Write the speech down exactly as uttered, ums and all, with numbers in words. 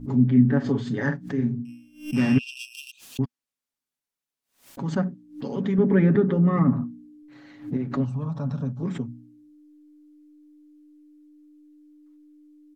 ¿Con quién te asociaste? Ya cosas, todo tipo de proyectos toma, eh, consume bastantes recursos.